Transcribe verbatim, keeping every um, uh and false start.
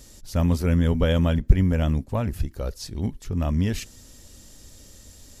Samozrejme, obaja mali primeranú kvalifikáciu, čo nám je